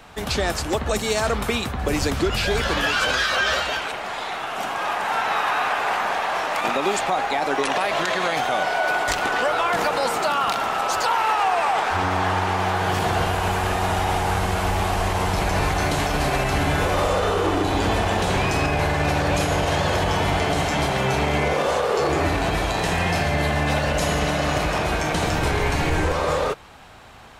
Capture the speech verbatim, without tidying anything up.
Chance looked like he had him beat, but he's in good shape. And, he makes and the loose puck gathered in by Grigorenko. Remarkable stop. Score!